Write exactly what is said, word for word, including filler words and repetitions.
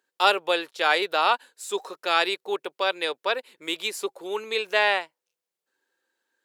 Herbal चाही दा सुखकारी घुट्ट भरने उप्पर मिगी सकून मिलदा ऐ।